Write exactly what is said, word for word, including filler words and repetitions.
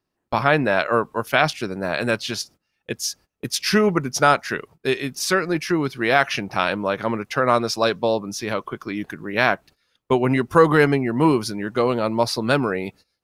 behind that, or or faster than that, and that's just it's it's true, but it's not true. It, it's certainly true with reaction time. Like, I'm going to turn on this light bulb and see how quickly you could react. But when you're programming your moves and you're going on muscle memory,